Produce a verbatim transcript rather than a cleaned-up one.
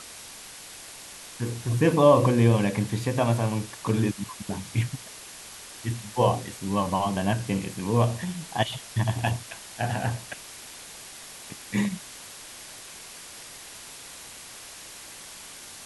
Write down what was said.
في في الصيف اه كل يوم، لكن في الشتاء مثلا ممكن كل اسبوع. اسبوع اسبوع بقعد انتن اسبوع عشان